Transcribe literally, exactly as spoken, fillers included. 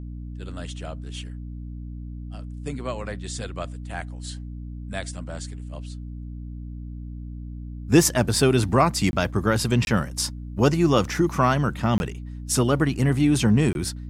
did a nice job this year. Uh, think about what I just said about the tackles. Next on Basket and Phelps. This episode is brought to you by Progressive Insurance. Whether you love true crime or comedy, celebrity interviews or news,